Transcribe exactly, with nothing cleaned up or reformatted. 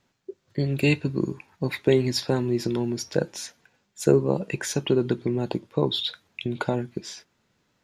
Incapable of paying his family's enormous debts, Silva accepted a diplomatic post in Caracas.